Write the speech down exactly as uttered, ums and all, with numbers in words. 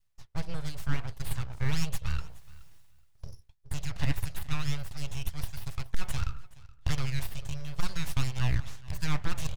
Let's move inside with the top of the range now. Did you pay six million three G to a specific budget? I know you're seeking new vendors right now. Is there a budget